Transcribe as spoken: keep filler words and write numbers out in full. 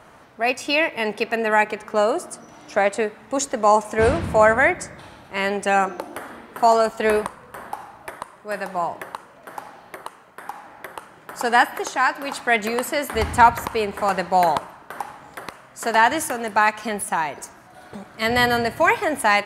right here and keeping the racket closed. Try to push the ball through, forward, and uh, follow through with the ball. So that's the shot which produces the top spin for the ball. So that is on the backhand side. And then on the forehand side,